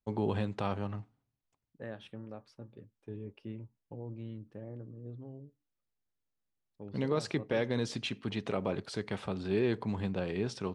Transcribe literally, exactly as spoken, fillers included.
Algo rentável, né? É, acho que não dá pra saber. Teria que ou alguém interno mesmo, ou O sei lá, negócio que só tá. pega nesse tipo de trabalho que você quer fazer, como renda extra, ou